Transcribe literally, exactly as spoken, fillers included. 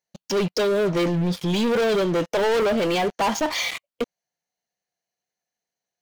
y todo de mis libros donde todo lo genial pasa.